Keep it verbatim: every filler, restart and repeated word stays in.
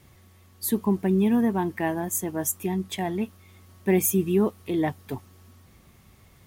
Su compañero de bancada Sebastián Chale presidió el acto.